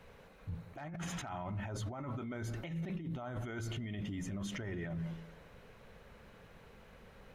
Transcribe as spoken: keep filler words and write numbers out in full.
Bankstown has one of the most ethnically diverse communities in Australia.